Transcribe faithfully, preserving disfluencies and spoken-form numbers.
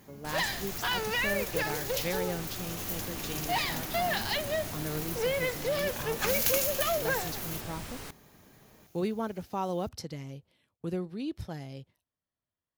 Last week's episode with our very own changemaker, James Starchild, on the release of his new album, Lessons from the Prophet. Well, we wanted to follow up today with a replay